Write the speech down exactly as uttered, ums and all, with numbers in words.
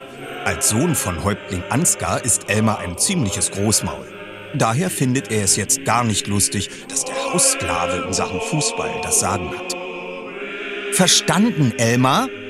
Als Sohn von Häuptling Ansgar ist Elmar ein ziemliches Großmaul. Daher findet er es jetzt gar nicht lustig, dass der Haussklave in Sachen Fußball das Sagen hat. Verstanden, Elmar?